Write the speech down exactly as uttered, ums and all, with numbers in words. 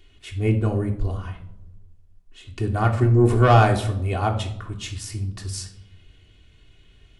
She made no reply. She did not remove her eyes from the object which she seemed to see.